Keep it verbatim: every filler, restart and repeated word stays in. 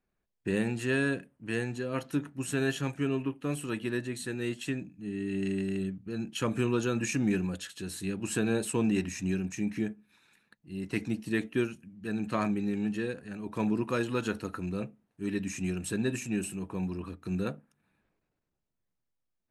Bence bence artık bu sene şampiyon olduktan sonra gelecek sene için e, ben şampiyon olacağını düşünmüyorum açıkçası. Ya bu sene son diye düşünüyorum. Çünkü e, teknik direktör benim tahminimce yani Okan Buruk ayrılacak takımdan. Öyle düşünüyorum. Sen ne düşünüyorsun Okan Buruk hakkında?